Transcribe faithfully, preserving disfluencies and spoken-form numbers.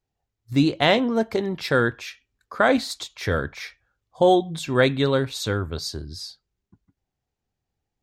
The Anglican Church, Christ Church, holds regular services.